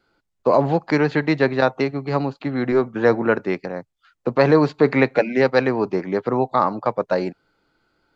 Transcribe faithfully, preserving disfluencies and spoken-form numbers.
तो अब वो क्यूरियोसिटी जग जाती है क्योंकि हम उसकी वीडियो रेगुलर देख रहे हैं। तो पहले उस पे क्लिक कर लिया, पहले वो देख लिया, फिर वो काम का पता ही नहीं।